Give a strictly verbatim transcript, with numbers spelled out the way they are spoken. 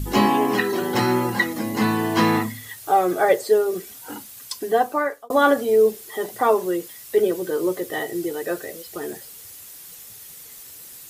Um, alright, so that part, a lot of you have probably been able to look at that and be like, okay, he's playing this.